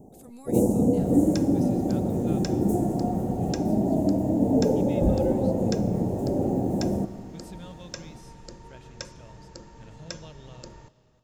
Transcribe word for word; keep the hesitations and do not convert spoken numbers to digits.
For more info now. This is Malcolm Gladwell. eBay Motors with some elbow grease, fresh installs, and a whole lot of love.